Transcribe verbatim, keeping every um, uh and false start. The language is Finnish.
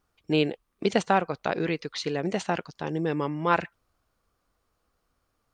niin mitä se tarkoittaa yrityksille ja mitä se tarkoittaa nimenomaan markkinoille?